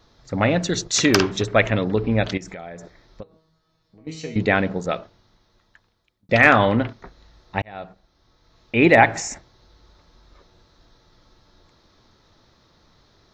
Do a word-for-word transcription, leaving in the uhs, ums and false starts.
So my answer is two, just by kind of looking at these guys. But let me show you down equals up. Down, I have eight x